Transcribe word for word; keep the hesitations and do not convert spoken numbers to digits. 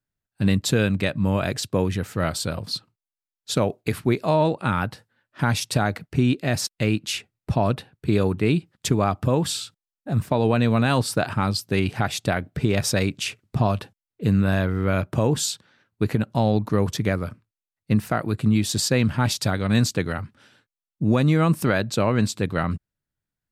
and in turn get more exposure for ourselves. So if we all add hashtag P S H pod, P O D, to our posts and follow anyone else that has the hashtag P S H pod in their uh, posts, we can all grow together. In fact, we can use the same hashtag on Instagram. When you're on Threads or Instagram,